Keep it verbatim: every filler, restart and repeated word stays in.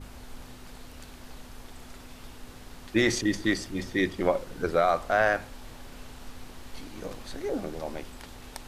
Sì, sì, sì, sì, sì, ci vo esatto. Eh. Dio, sai che non l'ho mai